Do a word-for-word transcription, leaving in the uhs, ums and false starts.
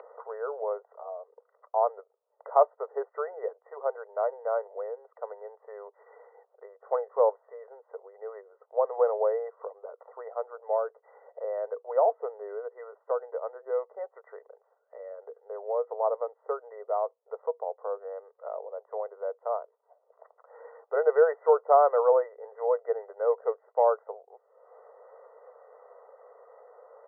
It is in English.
career was um, on the cusp of history. He had two hundred ninety-nine wins coming into the twenty twelve season, so we knew he was one win away from that three hundred mark, and we also knew that he was starting to undergo cancer treatments, and there was a lot of uncertainty about the football program uh, when I joined at that time. But in a very short time, I really enjoyed getting to know Coach Sparks.